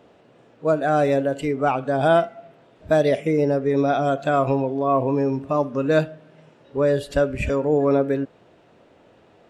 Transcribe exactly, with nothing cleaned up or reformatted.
والآية التي بعدها فرحين بما آتاهم الله من فضله ويستبشرون بال